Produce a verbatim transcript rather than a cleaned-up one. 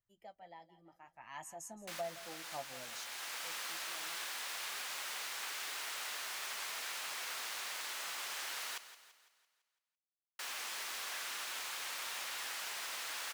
Hindi ka palaging makakaasa sa mobile phone coverage.